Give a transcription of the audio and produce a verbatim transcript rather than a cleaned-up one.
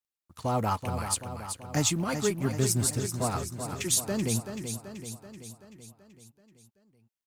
Cloud Optimizer. As you migrate your business to the cloud, your spending